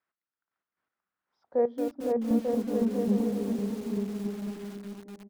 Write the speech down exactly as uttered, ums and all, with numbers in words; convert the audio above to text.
скажи скажи скажи